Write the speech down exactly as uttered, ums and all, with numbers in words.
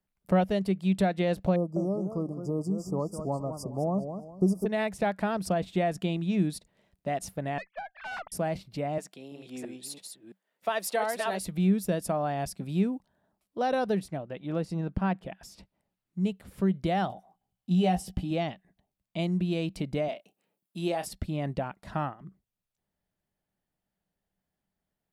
For authentic Utah Jazz player gear, including jerseys, shorts, warm-ups, and more, visit fanatics.com slash jazzgameused. That's fanatics.com slash jazzgameused. Five stars, nice reviews, that's all I ask of you. Let others know that you're listening to the podcast. Nick Friedel, E S P N, N B A Today, E S P N dot com.